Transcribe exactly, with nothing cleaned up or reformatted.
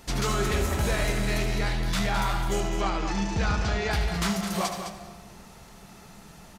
Troje stejne jak ja, bo walutamy jak lupa.